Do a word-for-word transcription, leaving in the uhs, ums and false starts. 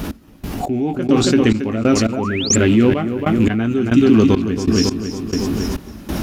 Jugó catorce temporadas con el Craiova, ganando el título dos veces.